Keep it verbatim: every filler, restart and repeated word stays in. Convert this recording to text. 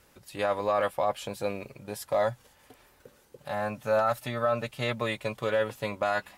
but you have a lot of options in this car. And uh, after you run the cable, you can put everything back